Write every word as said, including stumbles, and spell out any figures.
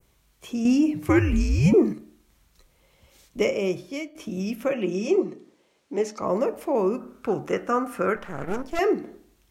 Tid for lyn. Det er ikke tid for lyn. Vi skal nok få ut potetene før tærne kommer.